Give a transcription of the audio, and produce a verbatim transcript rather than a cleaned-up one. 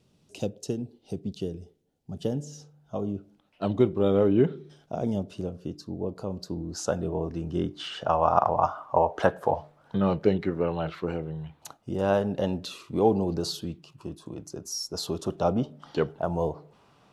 Captain Happy Jelly. My gents, how are you? I'm good, brother. How are you? I'm happy to welcome to Sunday World Engage, our our our platform. No, thank you very much for having me. Yeah, and, and we all know this week it's it's the Soweto Derby. Yep. And well,